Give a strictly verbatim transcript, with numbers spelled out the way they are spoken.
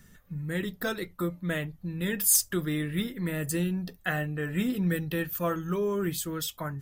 Medical equipment needs to be reimagined and reinvented for low-resource countries.